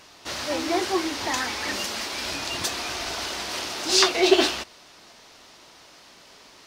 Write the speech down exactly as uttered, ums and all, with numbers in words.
This will be fast.